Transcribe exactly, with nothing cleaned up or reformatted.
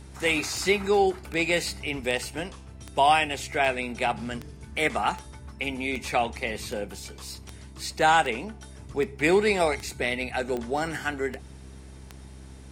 The single biggest investment by an Australian government ever in new childcare services, starting with building or expanding over one hundred